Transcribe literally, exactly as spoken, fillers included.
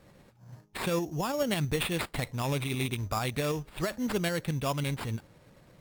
So, while an ambitious, technology-leading Baidu threatens American dominance in